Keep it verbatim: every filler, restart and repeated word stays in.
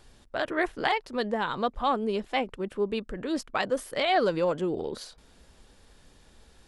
But reflect, madame, upon the effect which will be produced by the sale of your jewels.